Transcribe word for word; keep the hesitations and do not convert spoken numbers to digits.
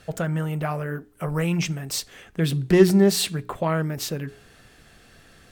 multi-million dollar arrangements. There's business requirements that are